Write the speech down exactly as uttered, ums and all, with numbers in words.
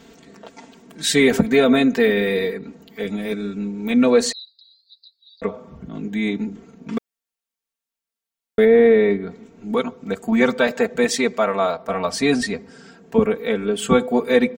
Sí, efectivamente, en el mil novecientos fue, bueno, descubierta esta especie para la, para la ciencia por el sueco Erik